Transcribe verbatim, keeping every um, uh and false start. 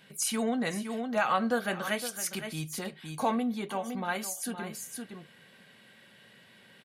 Petitionen der anderen Rechtsgebiete kommen jedoch meist zu dem